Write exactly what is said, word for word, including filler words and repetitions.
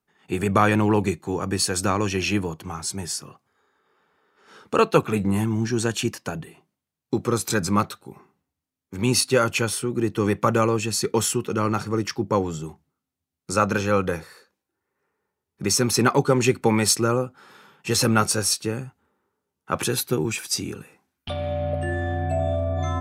i vybájenou logiku, aby se zdálo, že život má smysl. Proto klidně můžu začít tady, uprostřed zmatku. V místě a času, kdy to vypadalo, že si osud dal na chviličku pauzu. Zadržel dech. Kdy jsem si na okamžik pomyslel, že jsem na cestě a přesto už v cíli.